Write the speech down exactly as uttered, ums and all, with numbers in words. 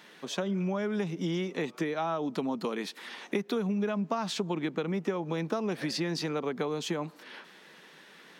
O sea, inmuebles y este, a automotores. Esto es un gran paso porque permite aumentar la eficiencia en la recaudación.